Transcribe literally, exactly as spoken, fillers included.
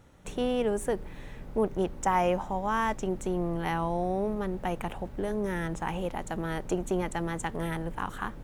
ที่รู้สึกหงุดหงิดใจเพราะว่าจริงๆแล้วมันไปกระทบเรื่องงานสาเหตุอาจจะมาจริงๆอาจจะมาจากงานหรือเปล่าคะ